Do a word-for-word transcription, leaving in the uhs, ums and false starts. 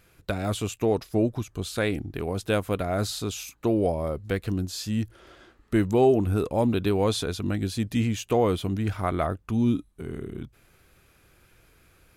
der er så stort fokus på sagen. Det er jo også derfor, der er så stor, hvad kan man sige, bevågenhed om det. Det er jo også, altså man kan sige, de historier, som vi har lagt ud, øh,